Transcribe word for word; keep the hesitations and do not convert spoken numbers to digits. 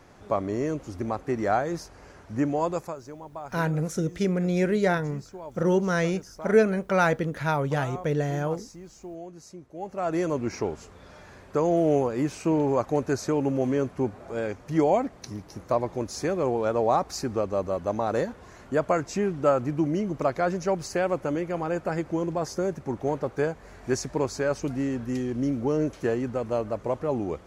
de materiais de modo a fazer uma barreira อ่านหนังสือพิมพ์วันนี้หรือยังรู้ไหมเรื่องนั้นกลายเป็นข่าวใหญ่ไปแล้ว onde se encontra a arena dos shows. Então, isso aconteceu no momento é, pior que estava acontecendo, era o ápice da, da, da maré, e a partir da, de domingo para cá a gente já observa também que a maré está recuando bastante por conta até desse processo de, de minguante aí da, da, da própria Lua.